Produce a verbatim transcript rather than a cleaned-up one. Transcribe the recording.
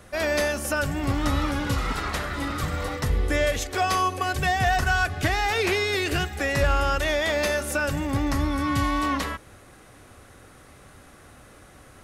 देश कौम दे राखे ही हथियारे सन।